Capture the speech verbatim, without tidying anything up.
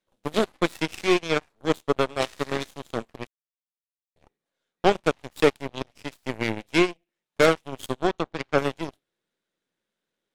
двух посещениях Господом нашим Иисусом Христом. Он, как и всякий благочестивый иудей, каждую субботу приходил